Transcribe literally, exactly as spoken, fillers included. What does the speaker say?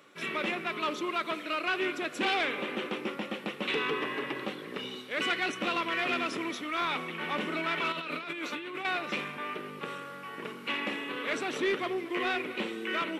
Expedient de clausura contra Ràdio Txetxer. És aquesta la manera de solucionar el problema de les ràdios lliures? És així com un govern democràtic